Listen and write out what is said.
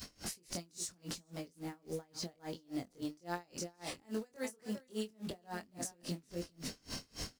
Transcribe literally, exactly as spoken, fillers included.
fifteen to twenty kilometres an hour later in the day. And the weather is looking even better next weekend. weekend.